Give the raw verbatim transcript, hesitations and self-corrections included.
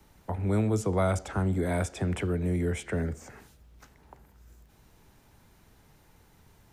When was the last time you asked him to renew your strength?